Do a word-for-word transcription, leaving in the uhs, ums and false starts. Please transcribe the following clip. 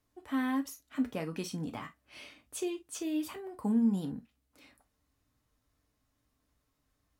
Pops 함께하고 계십니다. 칠칠삼공님